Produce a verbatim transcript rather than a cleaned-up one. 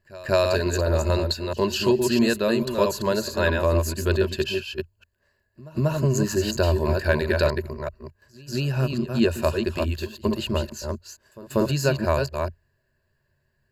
Karte in seiner Hand und schob sie mir dann trotz meines Einwands über den Tisch. »Machen Sie sich darum keine Gedanken. Sie haben Ihr Fachgebiet und ich meins. Von dieser Karte